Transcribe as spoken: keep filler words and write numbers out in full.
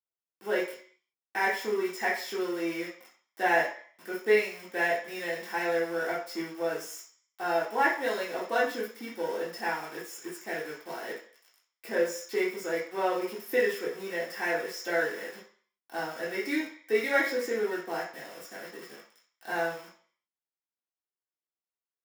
like, actually textually that the thing that Nina and Tyler were up to was uh, blackmailing a bunch of people in town. It's it's kind of implied. Because Jake was like, well, we can finish what Nina and Tyler started. Um, and they do they do actually say the word blackmail in this conversation. Um,